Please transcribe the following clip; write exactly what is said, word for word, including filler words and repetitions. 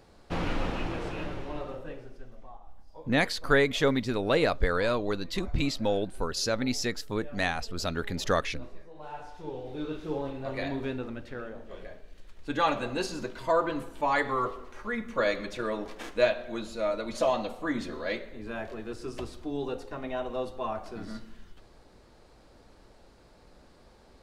Next, Craig showed me to the layup area where the two-piece mold for a seventy-six foot mast was under construction. This is the last tool. We'll do the tooling and then okay. we'll move into the material. Okay. So Jonathan, this is the carbon fiber pre-preg material that was uh, that we saw in the freezer, right? Exactly. This is the spool that's coming out of those boxes. Mm-hmm.